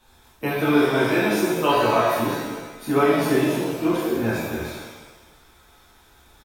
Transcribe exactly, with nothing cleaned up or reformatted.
Entre les lesenes centrals de l'absis s'hi van inserir subtils finestres.